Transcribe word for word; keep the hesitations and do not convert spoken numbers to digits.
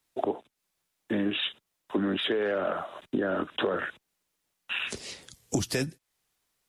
es, comencé a, a actuar. ¿Usted